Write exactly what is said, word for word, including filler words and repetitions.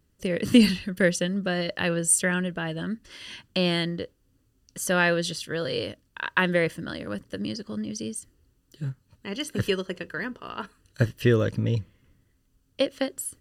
theater person, but I was surrounded by them. And so I was just really, I'm very familiar with the musical Newsies. Yeah. I just think I, you look like a grandpa. I feel like me. It fits.